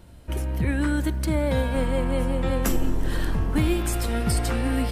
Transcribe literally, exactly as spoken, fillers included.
Through the day, weeks turns to